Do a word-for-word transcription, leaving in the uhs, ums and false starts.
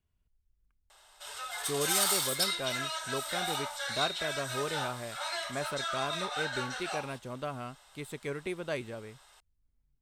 ਚੋਰੀਆਂ ਦੇ ਵਧਣ ਕਾਰਨ ਲੋਕਾਂ ਦੇ ਵਿੱਚ ਡਰ ਪੈਦਾ ਹੋ ਰਿਹਾ ਹੈ। ਮੈਂ ਸਰਕਾਰ ਨੂੰ ਇਹ ਬੇਨਤੀ ਕਰਨਾ ਚਾਹੁੰਦਾ ਹਾਂ ਕਿ ਸਿਕਿਉਰਿਟੀ ਵਧਾਈ ਜਾਵੇ।